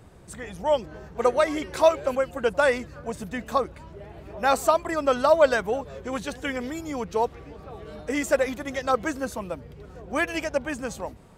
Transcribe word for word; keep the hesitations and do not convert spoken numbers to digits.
It's wrong, but the way he coped and went through the day was to do coke. Now somebody on the lower level who was just doing a menial job, he said that he didn't get no business on them. Where did he get the business from?